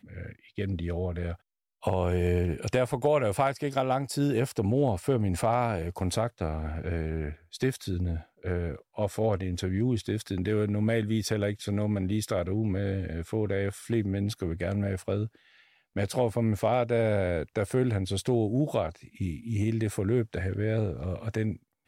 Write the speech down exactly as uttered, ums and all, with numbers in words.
øh, igennem de år der. Og, øh, og derfor går der jo faktisk ikke ret lang tid efter mor, før min far øh, kontakter øh, Stiftstidende øh, og får et interview i Stiftstidende. Det er jo normalvis heller ikke sådan noget, man lige starter ud med øh, få dage. Flere mennesker vil gerne være i fred. Men jeg tror for min far, der, der følte han så stor uret i, i hele det forløb, der havde været, og, og den